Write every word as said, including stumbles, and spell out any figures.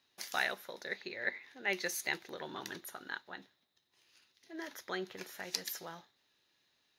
file folder here, and I just stamped little moments on that one. And that's blank inside as well.